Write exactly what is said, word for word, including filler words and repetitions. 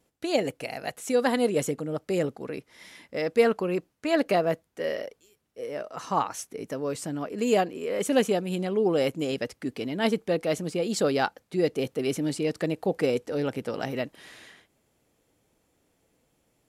pelkäävät. Se on vähän eri asia kuin olla pelkuri. Pelkuri pelkäävät haasteita, voisi sanoa. Liian sellaisia, mihin ne luulee, että ne eivät kykene. Naiset pelkää sellaisia isoja työtehtäviä, sellaisia, jotka ne kokee, että jollakin tuolla heidän